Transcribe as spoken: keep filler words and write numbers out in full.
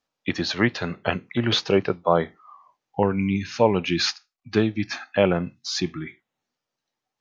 It is written and illustrated by ornithologist David Allen Sibley.